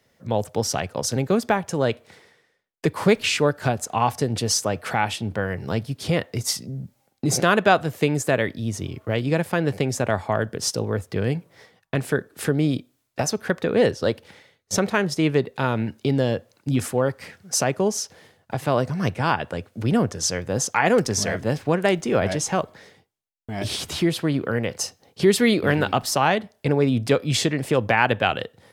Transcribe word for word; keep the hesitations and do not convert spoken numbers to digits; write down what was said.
multiple cycles. And it goes back to like the quick shortcuts often just like crash and burn. Like you can't, it's, it's not about the things that are easy, right? You got to find the things that are hard, but still worth doing. And for, for me, that's what crypto is. Like sometimes, David, um, in the euphoric cycles, I felt like, oh my God, like we don't deserve this. I don't deserve right. this. What did I do? Right. I just helped. Right. Here's where you earn it. Here's where you earn mm-hmm. the upside in a way that you don't, you shouldn't feel bad about it.